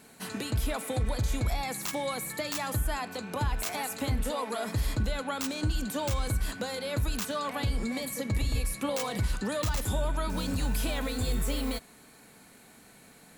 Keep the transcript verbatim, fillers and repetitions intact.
Be careful what you ask for. Stay outside the box, ask Pandora. There are many doors, but every door ain't meant to be explored. Real life horror when you carrying demons.